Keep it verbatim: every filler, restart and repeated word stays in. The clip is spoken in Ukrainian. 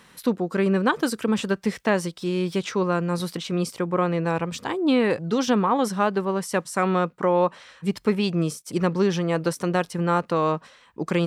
вступу України в НАТО, зокрема щодо тих тез, які я чула на зустрічі міністрів оборони на Рамштайні, дуже мало згадувалося саме про відповідність і наближення до стандартів НАТО України.